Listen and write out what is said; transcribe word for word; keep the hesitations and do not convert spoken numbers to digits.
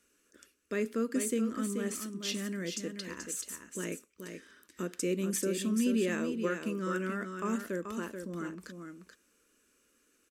By focusing, By focusing on less on less generative, generative tasks, tasks like, like updating, updating social, media, social media, working, working on our, on our author, author platform, platform